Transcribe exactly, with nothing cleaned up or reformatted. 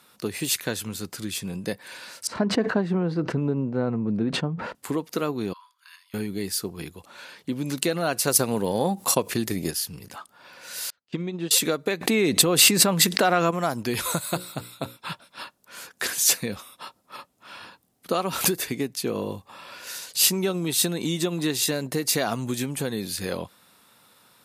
또 휴식하시면서 들으시는데 산책하시면서 듣는다는 분들이 참 부럽더라고요. 여유가 있어 보이고. 이분들께는 아차상으로 커피를 드리겠습니다. 김민주 씨가 백디 저 시상식 따라가면 안 돼요. 글쎄요. 따라와도 되겠죠. 신경미 씨는 이정재 씨한테 제 안부 좀 전해주세요.